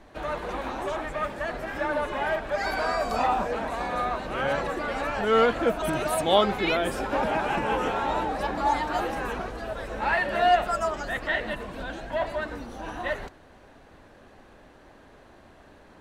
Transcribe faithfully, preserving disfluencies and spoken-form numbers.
Nö, bis morgen vielleicht.